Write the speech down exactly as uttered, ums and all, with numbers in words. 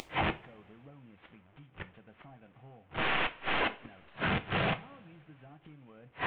echoed erroneously deep into the silent hall. Footnotes. I'll use the Zakian word